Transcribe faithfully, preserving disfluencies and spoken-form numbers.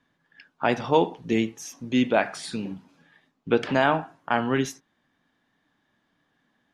I'd hoped they'd be back soon, but now I'm really